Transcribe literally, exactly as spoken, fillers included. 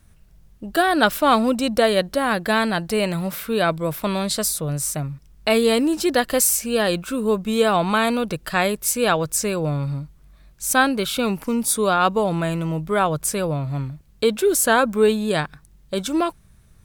Ghana fa ahodi da yɛ da a Ghana de ne ho free aborɔfo no nhyɛso nsɛm. Ɛyɛ anigye da kɛse a eduru hɔ bi a ɔman no de kae te a wɔtee wɔn ho. San de hwɛ mpuntuo a aba ɔman no mu bere a wɔtee wɔn ho no. Eduru saa bere yi a, adwuma